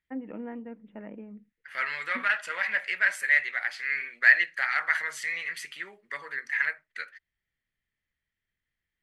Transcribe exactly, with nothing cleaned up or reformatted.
عندي الاونلاين ده مش على ايام. فالموضوع بقى اتسوحنا في ايه بقى السنه دي بقى، عشان بقى لي بتاع اربع خمس سنين ام سي كيو باخد الامتحانات